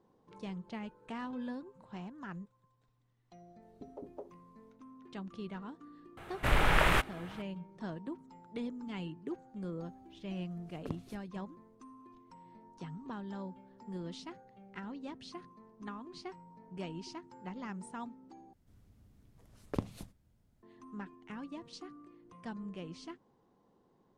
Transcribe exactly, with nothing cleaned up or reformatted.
chàng trai cao lớn khỏe mạnh. Trong khi đó, tất cả thợ rèn, thợ đúc đêm ngày đúc ngựa, rèn gậy cho giống. Chẳng bao lâu, ngựa sắt, áo giáp sắt, nón sắt, gậy sắt đã làm xong. Mặc áo giáp sắt, cầm gậy sắt,